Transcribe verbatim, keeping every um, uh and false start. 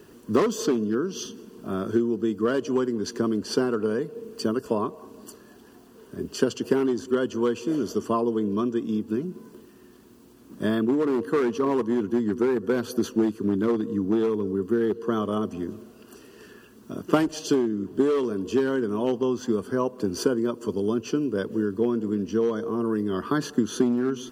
Those seniors uh, who will be graduating this coming Saturday, ten o'clock, and Chester County's graduation is the following Monday evening. And we want to encourage all of you to do your very best this week, and we know that you will, and we're very proud of you. Uh, thanks to Bill and Jared and all those who have helped in setting up for the luncheon that we're going to enjoy honoring our high school seniors